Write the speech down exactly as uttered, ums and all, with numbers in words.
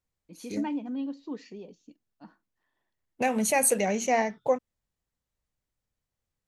其实买点他们那个速食也行啊。那我们下次聊一下逛。